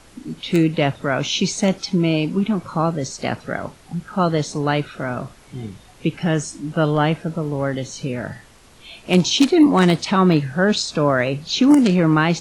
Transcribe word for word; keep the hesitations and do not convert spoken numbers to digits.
to death row, she said to me, we don't call this death row. We call this life row mm. because the life of the Lord is here. And she didn't want to tell me her story. She wanted to hear my